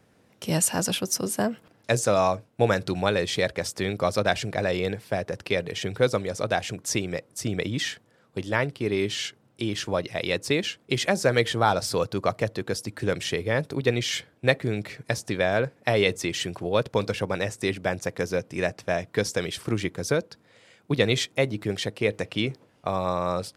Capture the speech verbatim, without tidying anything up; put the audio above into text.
kihez házasodsz hozzá. Ezzel a momentummal el is érkeztünk az adásunk elején feltett kérdésünkhöz, ami az adásunk címe, címe is, hogy lánykérés és vagy eljegyzés, és ezzel meg is válaszoltuk a kettő közti különbséget, ugyanis nekünk Esztivel eljegyzésünk volt, pontosabban Eszti és Bence között, illetve köztem és Fruzsi között, ugyanis egyikünk se kérte ki az